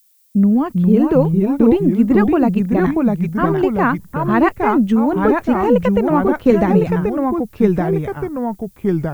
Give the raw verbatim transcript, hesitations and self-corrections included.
ᱱᱚᱣᱟ ᱠᱷᱮᱞ ᱫᱚ ᱦᱩᱰᱤᱧ ᱜᱤᱫᱽᱨᱟᱹ ᱠᱚ ᱞᱟᱹᱜᱤᱫ ᱠᱟᱱᱟ᱾ ᱟᱢ ᱞᱮᱠᱟ ᱦᱟᱨᱟᱜ ᱠᱟᱱ ᱡᱩᱣᱟᱹᱱ ᱠᱚ ᱪᱮᱠᱟ ᱞᱮᱠᱟᱛᱮ ᱱᱚᱣᱟ ᱠᱚ ᱠᱷᱮᱞ ᱫᱟᱲᱮᱭᱟᱜᱼᱟ?